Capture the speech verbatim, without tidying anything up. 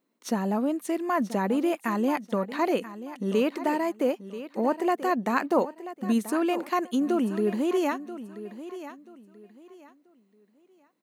ᱪᱟᱞᱟᱣᱮᱱ ᱥᱮᱨᱢᱟ ᱡᱟᱹᱲᱤ ᱨᱮ ᱟᱞᱮᱭᱟᱜ ᱴᱚᱴᱷᱟ ᱨᱮ ᱞᱮᱴ ᱫᱟᱨᱟᱭᱛᱮ ᱚᱛ ᱞᱟᱛᱟᱨ ᱫᱟᱜ ᱫᱚ ᱵᱤᱥᱟᱹᱣ ᱞᱮᱱᱠᱷᱟᱱ ᱤᱧ ᱫᱚ ᱞᱟᱹᱲᱦᱟᱹᱭ ᱨᱮᱭᱟᱜ